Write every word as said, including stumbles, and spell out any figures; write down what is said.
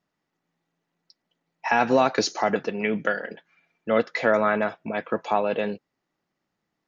Havelock is part of the New Bern, North Carolina Micropolitan